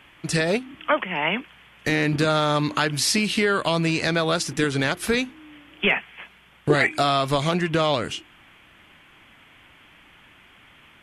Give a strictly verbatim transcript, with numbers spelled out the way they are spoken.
Tay. Okay. And um, I see here on the M L S that there's an app fee? Yes. Right, uh, of one hundred dollars.